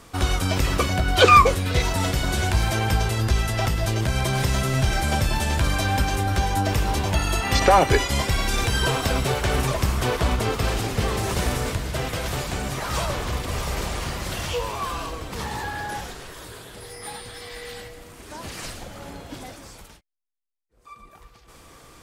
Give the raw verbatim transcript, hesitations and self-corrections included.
Stop it.